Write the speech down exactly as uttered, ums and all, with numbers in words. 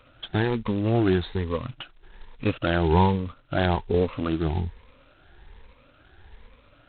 They are gloriously right. If they are wrong, they are awfully wrong.